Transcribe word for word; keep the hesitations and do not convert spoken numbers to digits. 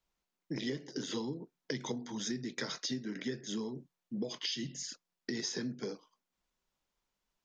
Lietzau est composé des quartiers de Lietzau, Borchtitz et Semper.